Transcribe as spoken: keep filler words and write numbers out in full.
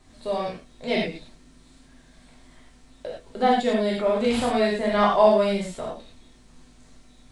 To nie bit. Daću vam neki ovdje, samo da se na ovo install.